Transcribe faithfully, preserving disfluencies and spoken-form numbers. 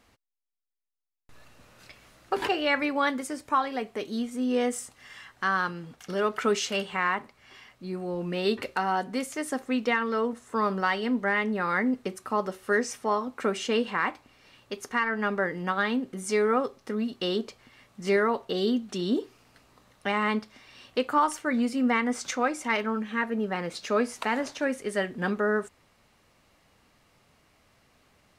Okay everyone, this is probably like the easiest um, little crochet hat you will make. Uh, this is a free download from Lion Brand Yarn. It's called the First Fall Crochet Hat. It's pattern number nine zero three eight zero A D, and it calls for using Vanna's Choice. I don't have any Vanna's Choice. Vanna's Choice is a number